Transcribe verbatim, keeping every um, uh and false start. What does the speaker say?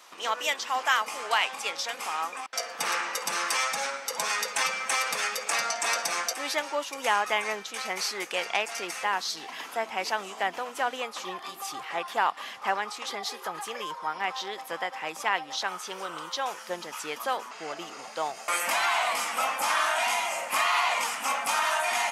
秒变超大户外健身房。女神郭书瑶担任屈臣氏 Get Active 大使，在台上与感动教练群一起嗨跳。台湾屈臣氏总经理黄爱芝则在台下与上千位民众跟着节奏活力舞动。